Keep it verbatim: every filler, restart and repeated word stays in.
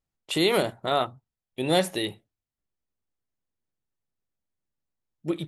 Şeyi mi? Ha. Üniversiteyi. Bu